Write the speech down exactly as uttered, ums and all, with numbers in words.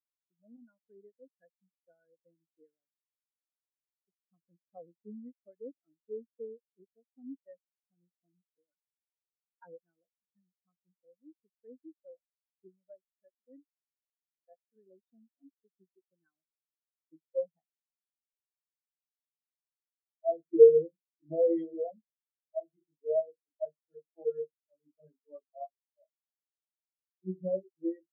Began and operated by pressing star then zero. This conference call is being recorded on Thursday, April twenty-fifth, twenty twenty-four. I would now like to turn the conference over to Fraser Phillips, Senior Vice President, Investor Relations and Strategic Analysis. Please go ahead. Thank you. Good morning, everyone. Thank you for joining the first quarter twenty twenty-four conference call. Please note today's